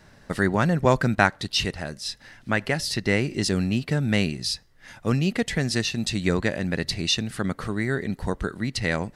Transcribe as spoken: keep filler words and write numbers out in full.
Everyone, and welcome back to Chitheads. My guest today is Onika Mays. Onika transitioned to yoga and meditation from a career in corporate retail